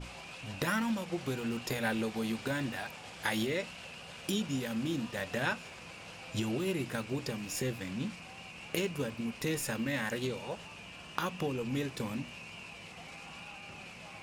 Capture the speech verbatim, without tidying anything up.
Dano magubero lutera lobo Uganda aye Idi Amin Dada, Yoweri Kaguta Museveni, Edward Mutesa Me Ario, Apollo Milton,